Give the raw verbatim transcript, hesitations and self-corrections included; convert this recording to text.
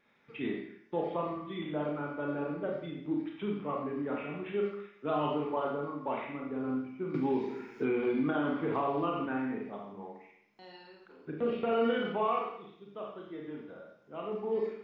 ki, doxsanıncı illərin əvvəllərində biz bu bütün problemi yaşamışıq və Azərbaycanın başına gələn bütün bu e, mənfi hallar nəyin hesabına olur? Göstərilir var, istibdad da gedir də. Yəni bu